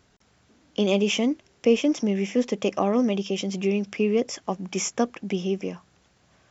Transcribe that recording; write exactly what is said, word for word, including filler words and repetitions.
in addition patients may refuse to take oral medications during periods of disturbed behaviour